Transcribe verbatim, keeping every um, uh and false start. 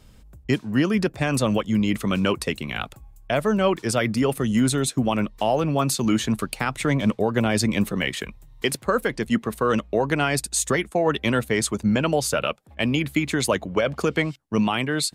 It really depends on what you need from a note-taking app. Evernote is ideal for users who want an all-in-one solution for capturing and organizing information. It's perfect if you prefer an organized, straightforward interface with minimal setup and need features like web clipping, reminders,